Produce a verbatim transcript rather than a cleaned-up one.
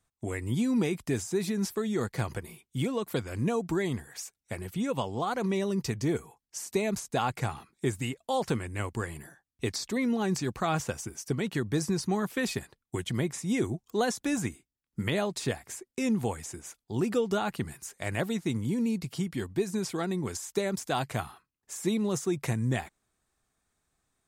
When you make decisions for your company, you look for the no-brainers. And if you have a lot of mailing to do, Stamps dot com is the ultimate no-brainer. It streamlines your processes to make your business more efficient, which makes you less busy. Mail checks, invoices, legal documents, and everything you need to keep your business running with Stamps dot com. Seamlessly connect.